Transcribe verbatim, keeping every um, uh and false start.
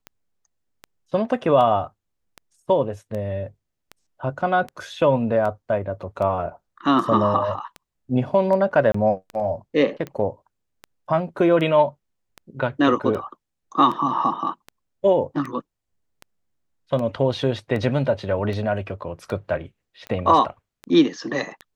その時は、そうですね、サカナクションであったりだとか、はあ、はそあはあはの、あ、日本の中でもええ、結構パンク寄りの楽なるほど。曲はあ、はあはあはあ、をなるほど。その踏襲して自分たちでオリジナル曲を作ったりしていましあ、た。いいですね。